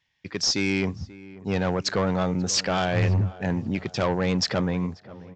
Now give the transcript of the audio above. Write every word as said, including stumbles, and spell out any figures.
You could see, you know, what's going on in the sky, and and you could tell rain's coming